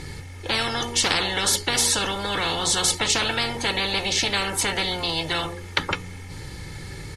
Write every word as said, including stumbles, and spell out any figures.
È un uccello spesso rumoroso, specialmente nelle vicinanze del nido.